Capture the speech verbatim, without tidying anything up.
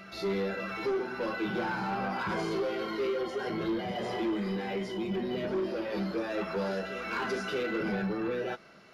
Yeah, who the fuck are y'all? I swear it feels like the last few nights we've been everywhere, babe, but I just can't remember it all.